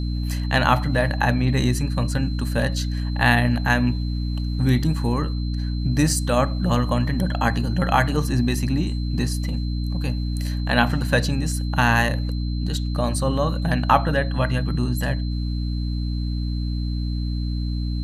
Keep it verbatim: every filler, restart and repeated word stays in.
and after that I made a async function to fetch, and I'm waiting for this dot dollar content dot article. Dot articles is basically this thing, okay? And after the fetching this, I just console log, and after that what you have to do is that